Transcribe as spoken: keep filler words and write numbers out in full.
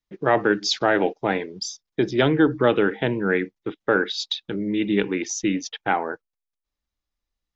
Robert's rival claims, his younger brother Henry the First immediately seized power.